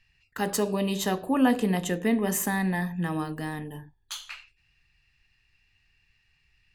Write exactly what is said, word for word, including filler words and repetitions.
Katogo ni chakula kinachopendwa sana na Waganda.